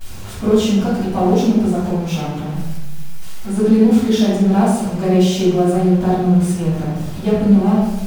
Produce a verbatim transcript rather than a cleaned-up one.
Впрочем, как и положено по закону жанра. Заглянув лишь один раз в горящие глаза янтарного света, я поняла,